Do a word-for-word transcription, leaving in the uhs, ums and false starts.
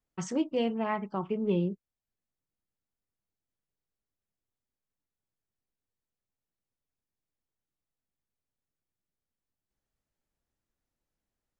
Squid Game ra thì còn phim gì?